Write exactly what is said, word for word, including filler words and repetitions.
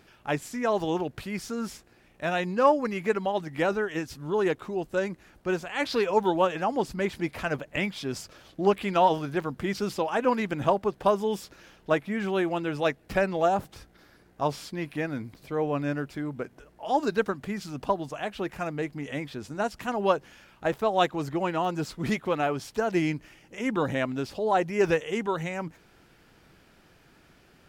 I see all the little pieces, and I know when you get them all together, it's really a cool thing, but it's actually overwhelming. It almost makes me kind of anxious looking at all the different pieces, so I don't even help with puzzles. Like usually when there's like ten left, I'll sneak in and throw one in or two, but all the different pieces of puzzles actually kind of make me anxious, and that's kind of what I felt like was going on this week when I was studying Abraham, this whole idea that Abraham